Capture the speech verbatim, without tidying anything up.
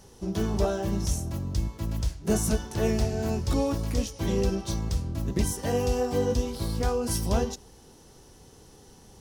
Du weißt, das hat er gut gespielt, bis er dich aus Freundschaft